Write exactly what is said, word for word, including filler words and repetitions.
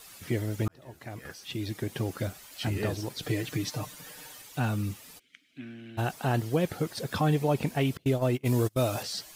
If you've ever been to OggCamp, yes. she's a good talker she and is. does lots of P H P stuff. Um, mm. uh, and webhooks are kind of like an A P I in reverse.